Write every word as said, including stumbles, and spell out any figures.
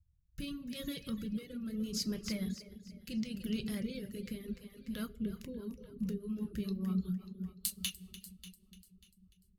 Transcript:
Piny dyeki obedo mangich matek ki digri aryo keken dok lupuo be umo piny woko